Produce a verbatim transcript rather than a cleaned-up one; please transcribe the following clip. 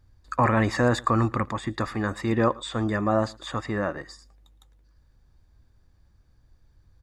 organizadas con un propósito financiero son llamadas sociedades.